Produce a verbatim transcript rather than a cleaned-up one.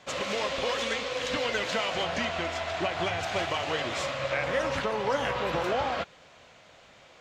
But more importantly, doing their job on defense like last play by Raiders. And here's Durant with a long